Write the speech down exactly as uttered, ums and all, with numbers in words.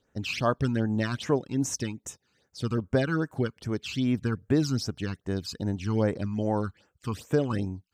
and sharpen their natural instinct so they're better equipped to achieve their business objectives and enjoy a more fulfilling